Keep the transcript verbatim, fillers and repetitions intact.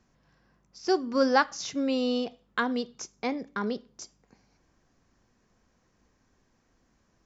Subbulakshmi, Amit and Amit.